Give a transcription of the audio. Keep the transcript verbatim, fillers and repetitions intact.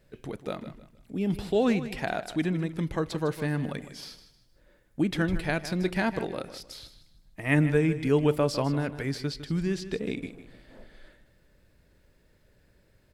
with them. We employed cats. We didn't make them parts of our families. We turned cats into capitalists. And they deal with us on that basis to this day.